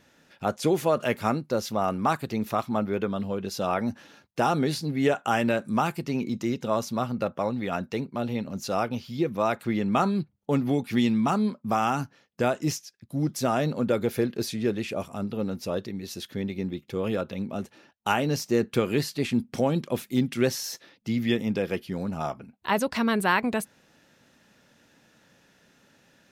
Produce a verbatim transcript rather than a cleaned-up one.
hat sofort erkannt, das war ein Marketingfachmann, würde man heute sagen, da müssen wir eine Marketingidee draus machen, da bauen wir ein Denkmal hin und sagen, hier war Queen Mum und wo Queen Mum war, da ist gut sein und da gefällt es sicherlich auch anderen und seitdem ist das Königin Victoria Denkmal eines der touristischen Point of Interests, die wir in der Region haben. Also kann man sagen, dass